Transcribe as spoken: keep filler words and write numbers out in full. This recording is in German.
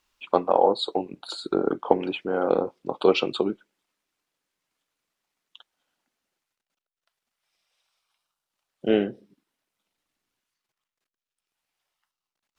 Ich wandere aus und äh, komme nicht mehr nach Deutschland zurück. Mhm.